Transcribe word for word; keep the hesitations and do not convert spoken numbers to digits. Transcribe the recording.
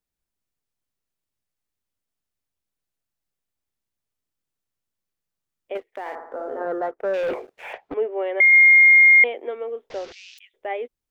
Exacto, la verdad que muy buena. Eh, no me gustó esta